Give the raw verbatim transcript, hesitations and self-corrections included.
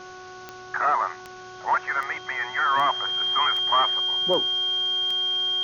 Carlin, I want you to meet me in your office as soon as possible. Well,